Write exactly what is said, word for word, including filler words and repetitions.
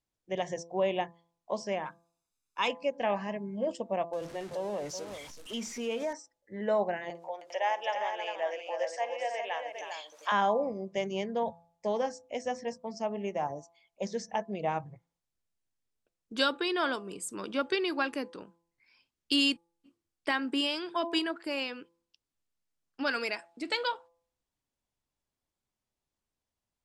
de las escuelas. O sea, hay que trabajar mucho para poder tener todo eso. Y si ellas logran encontrar la manera de poder salir adelante, aún teniendo todas esas responsabilidades, eso es admirable. Yo opino lo mismo, yo opino igual que tú. Y también opino que, bueno, mira, yo tengo